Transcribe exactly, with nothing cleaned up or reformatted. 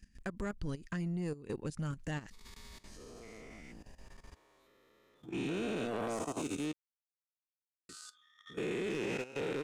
Abruptly, I knew it was not that.